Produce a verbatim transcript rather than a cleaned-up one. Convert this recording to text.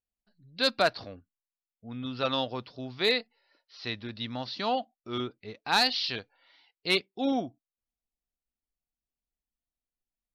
deux patrons, où nous allons retrouver ces deux dimensions, E et H, et où